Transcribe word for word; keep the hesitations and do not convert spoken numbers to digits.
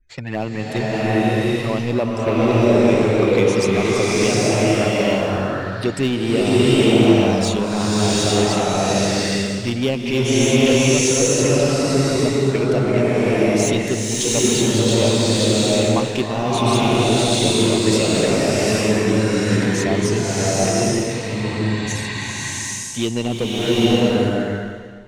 Generalmente, no es la mujer porque eso sería muy familiar. Yo te diría en relación a esa presión, diría que sí ayuda a hacer la presión, la mujer también siente mucho la presión social, más que nada de sus círculos sociales, especialmente cuando casarse, tienden a tomar